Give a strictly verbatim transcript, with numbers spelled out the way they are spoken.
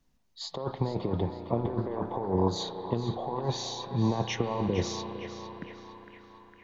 Stark naked, under bare poles, in porus naturalibus.